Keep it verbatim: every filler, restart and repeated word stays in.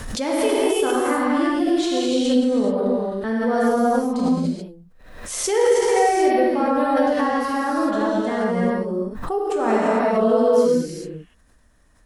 Jesse saw happily changed the road and was wanting. Still staring at the corner that had final jump down the hill, Hope Driver followed suit.